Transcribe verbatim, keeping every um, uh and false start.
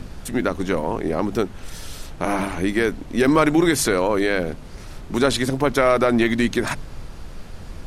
줍니다. 그죠? 예, 아무튼 아 이게 옛말이 모르겠어요. 예, 무자식이 상팔자다는 얘기도 있긴 하.